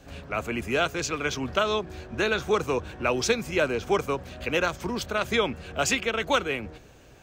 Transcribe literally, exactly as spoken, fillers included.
La felicidad es el resultado del esfuerzo. La ausencia de esfuerzo genera frustración. Así que recuerden,